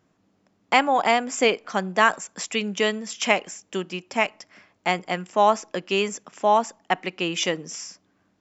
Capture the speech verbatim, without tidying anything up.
M O M said conducts stringent checks to detect and enforce against false applications